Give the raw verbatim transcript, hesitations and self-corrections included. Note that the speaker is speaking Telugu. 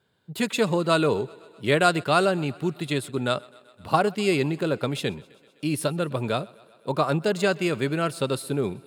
అధ్యక్ష హోదాలో ఏడాది కాలాన్ని పూర్తి చేసుకున్న భారతీయ ఎన్నికల కమిషన్ ఈ సందర్భంగా ఒక అంతర్జాతీయ వెబినార్ సదస్సును